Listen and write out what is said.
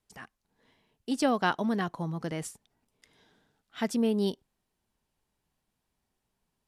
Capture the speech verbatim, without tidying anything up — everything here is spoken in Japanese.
以上が主な項目です。はじめに、